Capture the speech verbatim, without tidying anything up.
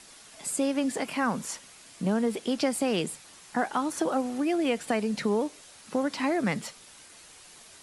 Savings accounts, known as H S As, are also a really exciting tool for retirement.